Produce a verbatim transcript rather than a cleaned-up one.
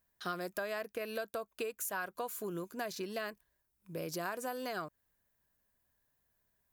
हांवें तयार केल्लो तो केक सारको फुलूंक नाशिल्ल्यान बेजार जाल्लें हांव.